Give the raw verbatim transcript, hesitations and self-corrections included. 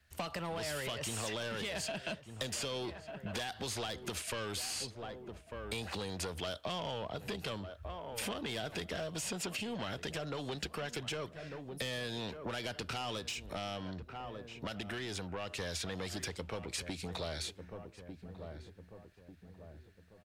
fucking hilarious. Was fucking hilarious. Yeah. And so that was like the first inklings of like, oh, I think I'm funny. I think I have a sense of humor. I think I know when to crack a joke. And when I got to college, um, my degree is in broadcast, and they make you take a public speaking class.